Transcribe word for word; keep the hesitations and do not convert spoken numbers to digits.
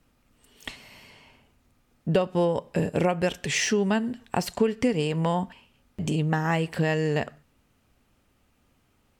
Dopo eh, Robert Schumann ascolteremo di Michael